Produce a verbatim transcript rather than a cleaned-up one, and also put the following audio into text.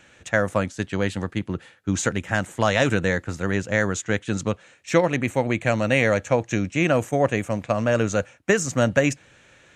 terrifying situation for people who certainly can't fly out of there because there is air restrictions. But shortly before we come on air, I talked to Gino Forte from Clonmel, who's a businessman based